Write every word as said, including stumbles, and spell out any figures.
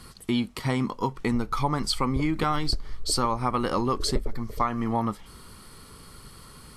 he came up in the comments from you guys, so I'll have a little look, see if I can find me one of